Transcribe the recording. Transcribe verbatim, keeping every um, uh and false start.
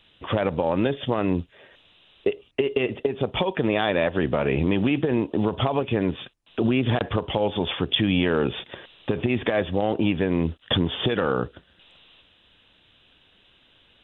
incredible. And this one, it, it, it's a poke in the eye to everybody. I mean, we've been Republicans, we've had proposals for two years that these guys won't even consider